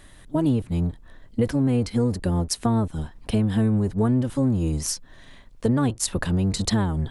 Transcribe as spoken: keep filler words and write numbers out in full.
One evening, little Maid Hildegard's father came home with wonderful news. The knights were coming to town.